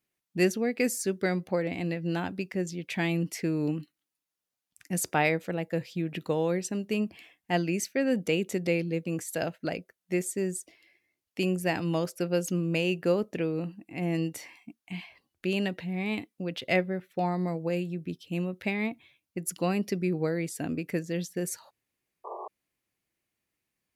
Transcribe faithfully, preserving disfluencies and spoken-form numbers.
This work is super important, and if not because you're trying to aspire for like a huge goal or something, at least for the day-to-day living stuff, like this is things that most of us may go through. And being a parent, whichever form or way you became a parent, it's going to be worrisome because there's this